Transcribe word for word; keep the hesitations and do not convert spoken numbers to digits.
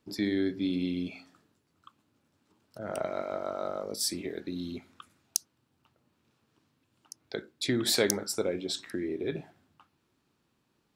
do the, uh, let's see here, the, the two segments that I just created.